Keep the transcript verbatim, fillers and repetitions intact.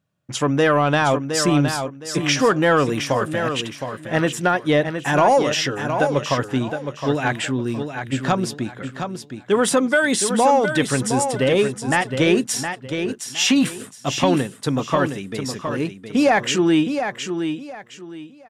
from there on out from there seems, on out, seems extraordinarily far-fetched, far-fetched, and it's not yet it's at, not all yet assured at all that McCarthy, that McCarthy will actually, will actually become, speaker. become speaker. There were some very there small some very differences small today. Differences Matt, today. Gaetz, Matt Gaetz, chief, chief opponent to McCarthy, basically. To McCarthy, basically. He actually, he actually, he actually.